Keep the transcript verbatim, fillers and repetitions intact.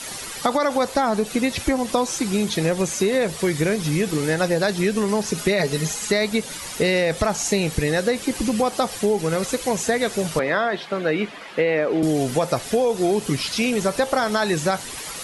Agora, Gotardo, eu queria te perguntar o seguinte, né? Você foi grande ídolo, né? Na verdade, ídolo não se perde, ele segue é, para sempre, né? Da equipe do Botafogo, né? Você consegue acompanhar, estando aí, é, o Botafogo, outros times, até para analisar